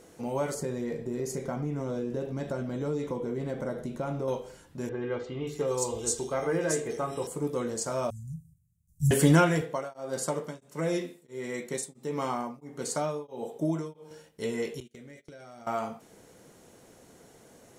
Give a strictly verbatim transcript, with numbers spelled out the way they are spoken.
moverse de, de ese camino del death metal melódico que viene practicando desde los inicios de su carrera y que tantos frutos les ha dado. El final es para The Serpent Trail, eh, que es un tema muy pesado, oscuro, eh, y que mezcla